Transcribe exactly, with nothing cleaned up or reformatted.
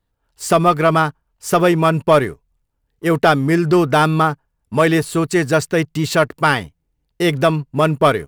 समग्रमा सबै मन पऱ्यो, एउटा मिल्दो दाममा मैले सोचे जस्तै टिसर्ट पाएँ, एकदम मन पऱ्यो।